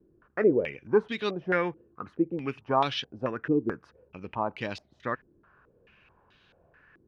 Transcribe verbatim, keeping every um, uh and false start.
Anyway, this week on the show, I'm speaking with Josh Zelikovic of the podcast Start.